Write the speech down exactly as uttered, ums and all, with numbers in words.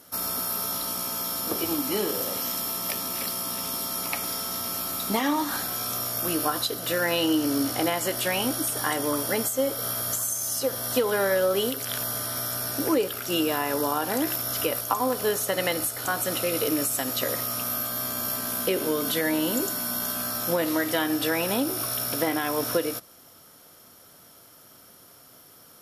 Looking good. Now we watch it drain, and as it drains, I will rinse it circularly with D I water to get all of those sediments concentrated in the center. It will drain. When we're done draining, then I will put it